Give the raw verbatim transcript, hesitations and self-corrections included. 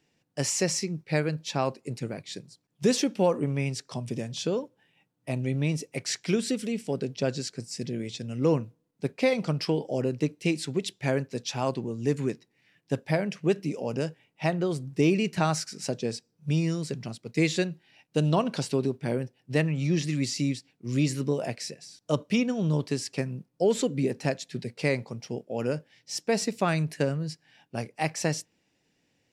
assessing parent-child interactions. This report remains confidential and remains exclusively for the judge's consideration alone. The care and control order dictates which parent the child will live with. The parent with the order handles daily tasks such as meals and transportation. The non-custodial parent then usually receives reasonable access. A penal notice can also be attached to the care and control order, specifying terms like access